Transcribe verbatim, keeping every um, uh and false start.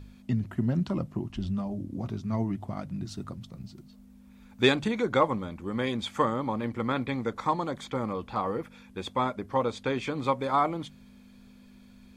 incremental approach is now what is now required in these circumstances. The Antigua government remains firm on implementing the common external tariff despite the protestations of the island's